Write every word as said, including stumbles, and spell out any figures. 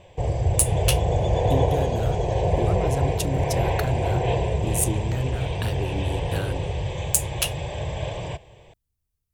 igana wabazamu kimwe kyakana nizingana abiri n'itaano.